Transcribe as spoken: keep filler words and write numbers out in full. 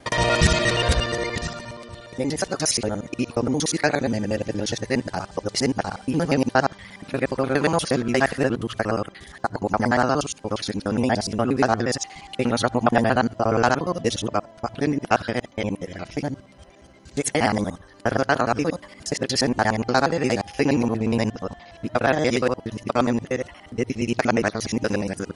Nel classico i conosci carne nelle setenta o sessenta in maniera che recorreremo el viaje del buscador acompañados por sintonías inolvidables que nos acompañarán a lo largo de su aprendizaje e integración. Este año, Radar Radio se presenta en clave de acción y movimiento y para ello principalmente de digital de las sintonías del